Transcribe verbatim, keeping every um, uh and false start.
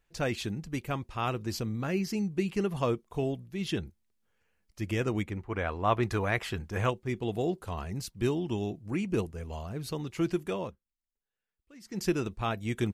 To become part of this amazing beacon of hope called Vision. Together we can put our love into action to help people of all kinds build or rebuild their lives on the truth of God. Please consider the part you can